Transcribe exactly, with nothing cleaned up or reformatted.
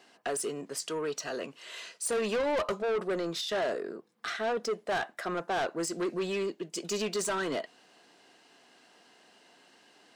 as in the storytelling. So your award-winning show, how did that come about? Was it, were you, did you design it?